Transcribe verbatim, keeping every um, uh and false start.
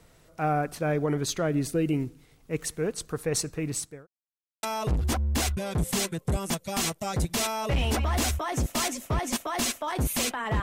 uh, today one of Australia's leading experts, Professor Peter Sperry. Vem, pode, pode, pode, pode, pode, pode, pode separar.